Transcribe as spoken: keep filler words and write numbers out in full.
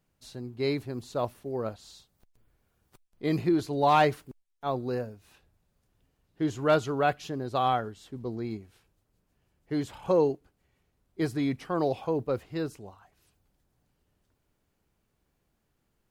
and gave himself for us, in whose life we now live, whose resurrection is ours who believe, whose hope is the eternal hope of his life.